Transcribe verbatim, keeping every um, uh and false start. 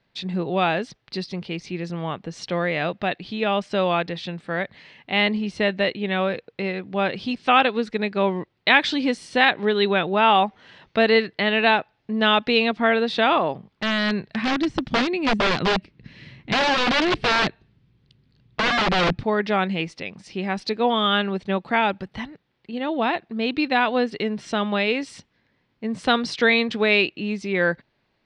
who it was, just in case he doesn't want the story out, but he also auditioned for it, and he said that, you know, it, it what he thought it was going to go, actually his set really went well, but it ended up not being a part of the show. And how disappointing is that? Like, and I really thought, oh my God, poor John Hastings, he has to go on with no crowd. But then, you know what, maybe that was in some ways, in some strange way, easier